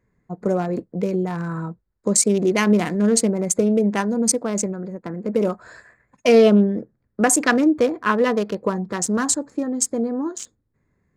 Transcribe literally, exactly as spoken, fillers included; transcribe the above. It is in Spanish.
la probabil de la posibilidad, mira, no lo sé, me la estoy inventando, no sé cuál es el nombre exactamente, pero, em, básicamente habla de que cuantas más opciones tenemos